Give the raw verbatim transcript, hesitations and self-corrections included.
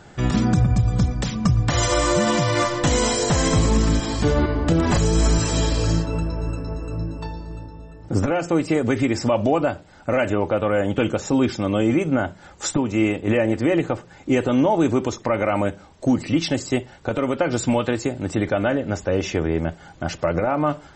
Здравствуйте, в эфире «Свобода», радио, которое не только слышно, но и видно. В студии Леонид Велихов, и это новый выпуск программы «Культ личности», который вы также смотрите на телеканале «Настоящее время». Наша программа